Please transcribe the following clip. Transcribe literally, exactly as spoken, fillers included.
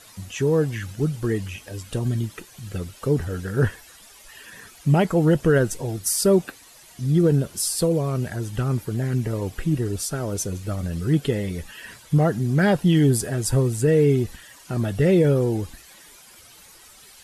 George Woodbridge as Dominique the Goatherder, Michael Ripper as Old Soak, Ewan Solon as Don Fernando, Peter Salas as Don Enrique, Martin Matthews as Jose Amadeo,